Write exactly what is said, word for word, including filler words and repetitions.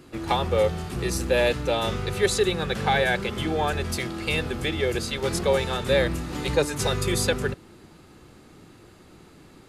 combo is that um, if you're sitting on the kayak and you wanted to pan the video to see what's going on there, because it's on two separate